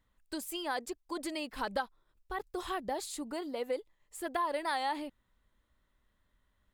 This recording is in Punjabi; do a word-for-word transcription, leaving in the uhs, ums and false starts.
ਤੁਸੀਂ ਅੱਜ ਕੁੱਝ ਨਹੀਂ ਖਾਧਾ ਪਰ ਤੁਹਾਡਾ ਸ਼ੂਗਰ ਲੈਵਲ ਸਧਾਰਨ ਆਇਆ ਹੈ!